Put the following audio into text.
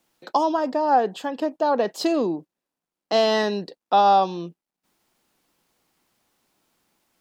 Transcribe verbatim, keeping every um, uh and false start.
oh my God, Trent kicked out at two. And um